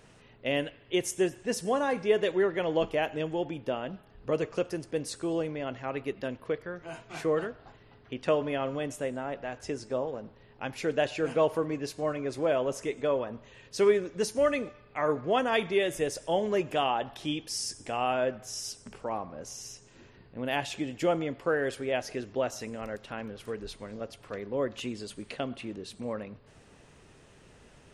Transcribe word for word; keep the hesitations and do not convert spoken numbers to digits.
And it's this, this one idea that we were going to look at, and then we'll be done. Brother Clifton's been schooling me on how to get done quicker, shorter. He told me on Wednesday night that's his goal, and I'm sure that's your goal for me this morning as well. Let's get going. So we, this morning, our one idea is this: only God keeps God's promise. I'm going to ask you to join me in prayer as we ask his blessing on our time in his word this morning. Let's pray. Lord Jesus, we come to you this morning.